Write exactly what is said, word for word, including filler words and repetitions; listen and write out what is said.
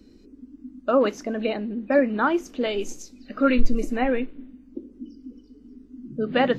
Oh, it's gonna be a very nice place, according to Miss Mary. Who better